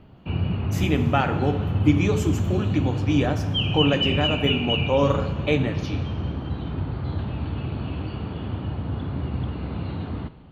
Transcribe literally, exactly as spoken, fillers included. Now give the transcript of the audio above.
Sin embargo, vivió sus últimos días con la llegada del motor Energy.